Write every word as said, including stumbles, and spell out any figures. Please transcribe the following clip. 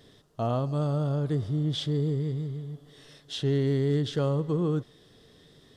আমার হিসেব শেষ অবধি